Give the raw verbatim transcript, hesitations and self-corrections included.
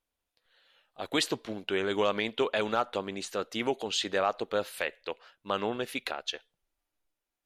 A questo punto il regolamento è un atto amministrativo considerato perfetto, ma non efficace.